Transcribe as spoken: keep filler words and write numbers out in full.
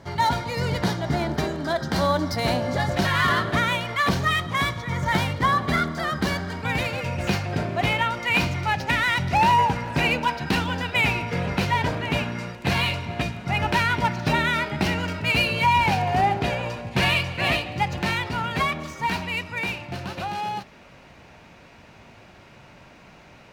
No, you, you couldn't have been too much more than ten. Just now, ain't no black countries, ain't no doctor with degrees. But it don't take too much time to see what you're doing to me. You better think, think, think about what you're trying to do to me, yeah. Think, think, let your mind go, let yourself be free. Oh.